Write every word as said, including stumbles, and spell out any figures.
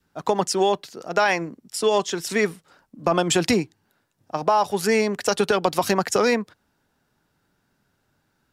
עקום התשואות, עדיין תשואות של סביב בממשלתי, ארבעה אחוזים, קצת יותר בטווחים הקצרים,